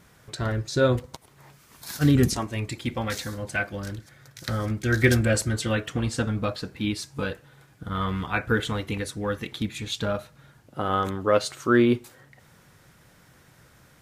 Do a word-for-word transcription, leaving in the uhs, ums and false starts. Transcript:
time. So I needed something to keep all my terminal tackle in. Um, they're good investments. They're like twenty-seven bucks a piece, but um, I personally think it's worth it. Keeps your stuff um, rust free.